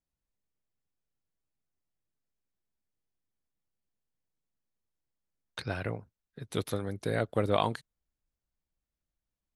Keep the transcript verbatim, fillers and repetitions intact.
Claro, eh, totalmente de acuerdo. Aunque